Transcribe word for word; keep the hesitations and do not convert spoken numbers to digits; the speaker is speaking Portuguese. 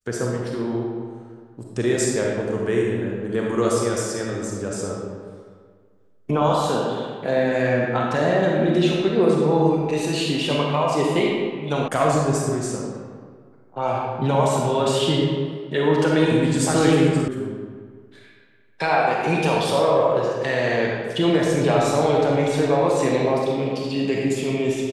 Especialmente o, o três que era contra o Bane, né? Me lembrou assim as cenas assim, de ação. Nossa, é, até me deixou curioso. Vou ter que assistir. Chama Causa e Efeito? Não. Caos e Destruição. Ah, nossa, vou assistir. Eu E também, me diz tudo aqui assim, tudo. cara, então, só é, filme assim de ação, eu também sou igual a você. Não gosto muito de daqueles filmes